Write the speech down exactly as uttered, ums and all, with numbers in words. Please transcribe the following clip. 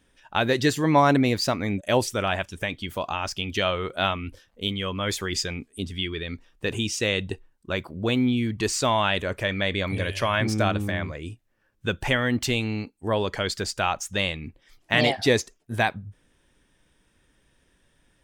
Uh, that just reminded me of something else that I have to thank you for asking Joe um, in your most recent interview with him, that he said, like, when you decide, okay, maybe I'm yeah. going to try and start mm. a family, the parenting roller coaster starts then. And yeah. it just, that